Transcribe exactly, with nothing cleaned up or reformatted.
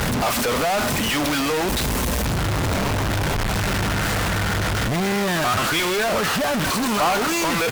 After that, you will load. Yeah. And here we are. Back on the